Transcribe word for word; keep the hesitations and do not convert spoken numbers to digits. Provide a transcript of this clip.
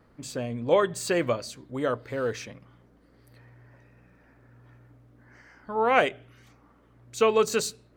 saying, Lord, save us, we are perishing. All right. So let's just